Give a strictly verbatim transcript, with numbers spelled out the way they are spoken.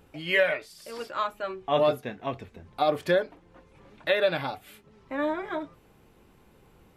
Yes. It was awesome. Out was, of ten. Out of ten. Out of ten. Eight and a half. And I don't know.